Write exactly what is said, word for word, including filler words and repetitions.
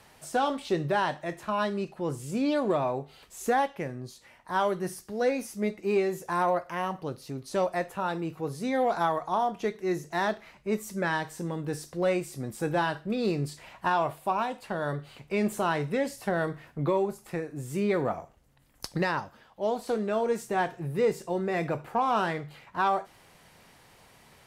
Assumption that at time equals zero seconds, our displacement is our amplitude. So at time equals zero, our object is at its maximum displacement. So that means our phi term inside this term goes to zero. Now, also notice that this omega prime, our